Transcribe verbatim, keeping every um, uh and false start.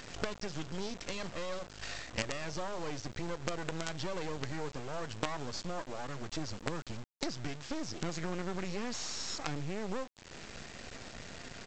Spectors with me, Cam Hale, and as always, the peanut butter to my jelly over here with a large bottle of Smart Water, which isn't working, is Big Fizzy. How's it going, everybody? Yes, I'm here. Well,